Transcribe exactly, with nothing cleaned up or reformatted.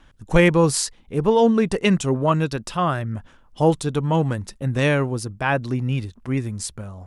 The Quabos, able only to enter one at a time, halted a moment, and there was a badly needed breathing spell.